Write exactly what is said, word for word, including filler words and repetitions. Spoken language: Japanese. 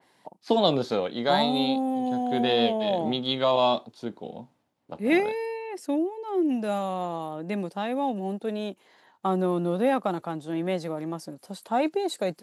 そうなんですよ。意あ外に逆で、あ。右側通行だったのえで。え、そうなんだ。でも台湾はほんとに、あの、のどやかな感じのイメージがあります。私台北しか行った